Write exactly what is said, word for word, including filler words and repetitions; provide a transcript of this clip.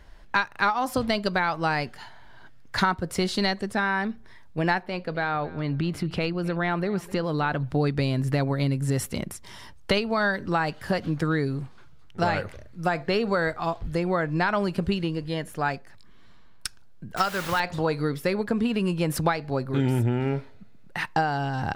I, I also think about like competition at the time. When I think about when B two K was around, there was still a lot of boy bands that were in existence. They weren't like cutting through, like right. like they were. Uh, they were not only competing against like other black boy groups, they were competing against white boy groups. Mm-hmm. Uh,